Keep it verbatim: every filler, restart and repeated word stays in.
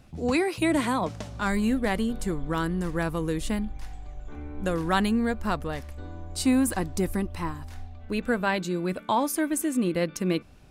We're here to help. Are you ready to run the revolution? The Running Republic. Choose a different path. We provide you with all services needed to make